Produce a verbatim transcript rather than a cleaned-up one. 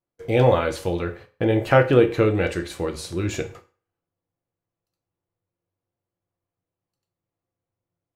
Analyze folder, and then calculate code metrics for the solution.